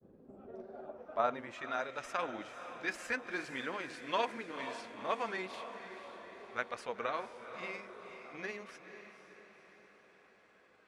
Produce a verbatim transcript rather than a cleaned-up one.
para investir na área da saúde. Desses cento e treze milhões, nove milhões novamente vai para Sobral e nenhum